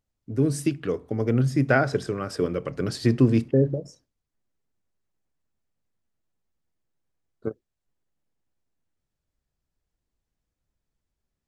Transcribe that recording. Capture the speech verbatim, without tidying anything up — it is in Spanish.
de un ciclo, como que no necesitaba hacerse una segunda parte. No sé si tú viste esas.